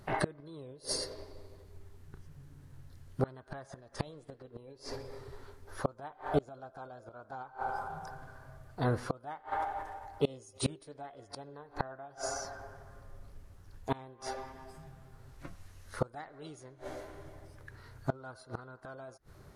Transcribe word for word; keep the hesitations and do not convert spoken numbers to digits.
good news, when a person attains the good news, for that is Allah Ta'ala's rada, and for that is, due to that is Jannah, paradise, and for that reason Allah Subhanahu wa Ta'ala